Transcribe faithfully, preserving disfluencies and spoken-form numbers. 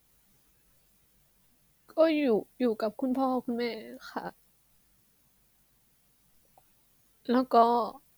ก็อยู่ อยู่กับคุณพ่อคุณแม่ค่ะ แล้วก็